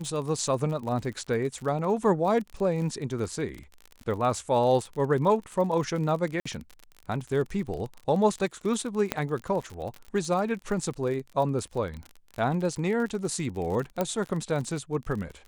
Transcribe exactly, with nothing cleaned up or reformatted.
of the southern Atlantic states ran over wide plains into the sea. Their last falls were remote from ocean navigation, and their people, almost exclusively agricultural, resided principally on this plain, and as near to the seaboard as circumstances would permit.